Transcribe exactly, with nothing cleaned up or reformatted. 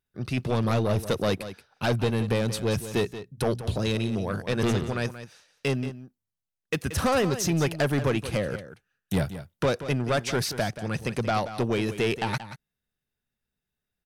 people in my life that like I've been in bands with that don't play anymore, and it's like when I in at the time it seemed like everybody cared. Yeah. But in retrospect, when I think about the way that they act